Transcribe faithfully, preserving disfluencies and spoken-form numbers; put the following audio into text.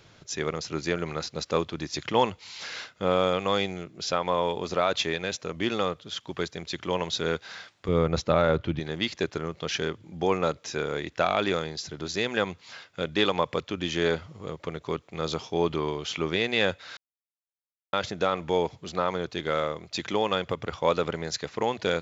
severnem Sredozemlju nastal tudi ciklon. No in samo ozračje je nestabilno, skupaj s tem ciklonom se nastajajo tudi nevihte, trenutno še bolj nad Italijo in Sredozemljem, deloma pa tudi že ponekod na zahodu Slovenije. Današnji dan bo v znamenju tega ciklona in pa prehoda vremenske fronte.